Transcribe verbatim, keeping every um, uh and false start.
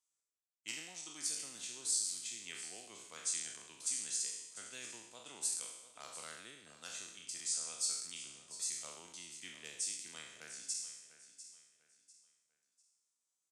Или, может быть, это началось с изучения влогов по теме продуктивности, когда я был подростком, а параллельно начал интересоваться книгами по психологии в библиотеке моих родителей.